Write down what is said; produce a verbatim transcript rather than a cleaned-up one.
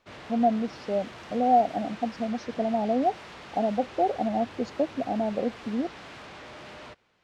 هم مش اللي هو أنا ما حدش هيمشّي كلامه عليّا، أنا باكبر، أنا ما عدتش طفل، أنا بقيت كبير.